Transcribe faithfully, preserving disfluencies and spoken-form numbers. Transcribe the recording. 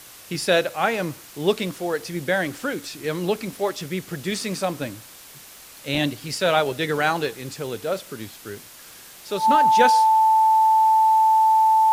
He said, I am looking for it to be bearing fruit. I'm looking for it to be producing something. And he said, I will dig around it until it does produce fruit. So it's not just